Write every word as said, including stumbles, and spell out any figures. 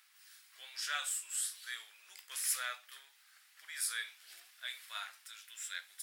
como já sucedeu no passado, por exemplo, em partes do século